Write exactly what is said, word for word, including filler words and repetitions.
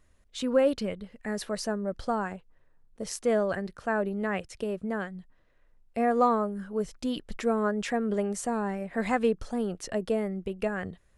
She waited, as for some reply. The still and cloudy night gave none. Ere long, with deep-drawn trembling sigh, her heavy plaint again begun.